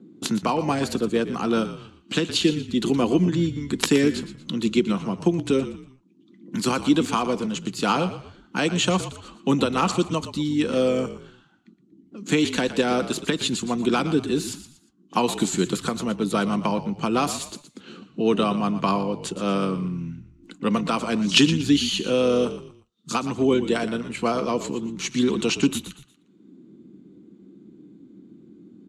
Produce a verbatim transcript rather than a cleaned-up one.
Das ist ein Baumeister, da werden alle Plättchen, die drumherum liegen, gezählt und die geben nochmal Punkte. Und so hat jede Farbe seine Spezialeigenschaft und danach wird noch die äh, Fähigkeit der, des Plättchens, wo man gelandet ist, ausgeführt. Das kann zum Beispiel sein, man baut einen Palast oder man baut ähm, oder man darf einen Djinn sich äh, ranholen, der einen im Spiel unterstützt.